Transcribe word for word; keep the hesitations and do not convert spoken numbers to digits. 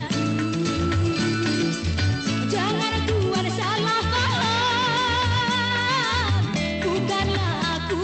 Jangan aku ada salah paham, bukanlah aku